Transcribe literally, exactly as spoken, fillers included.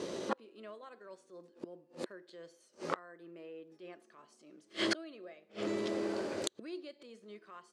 you know, a lot of girls still will purchase already made dance costumes. So anyway, we get these new costumes